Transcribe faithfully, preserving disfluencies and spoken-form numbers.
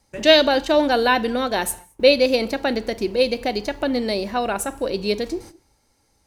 joyobal cowgal laabi nogas ɓeyde hen capanɗe tati ɓeyde kadi capanɗe nayyi hawra sappo e jeetati